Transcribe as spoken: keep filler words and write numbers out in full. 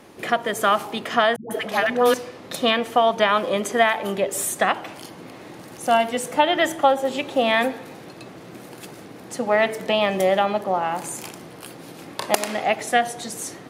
cut this off because the caterpillars can fall down into that and get stuck. So I just cut it as close as you can to where it's banded on the glass. And then the excess just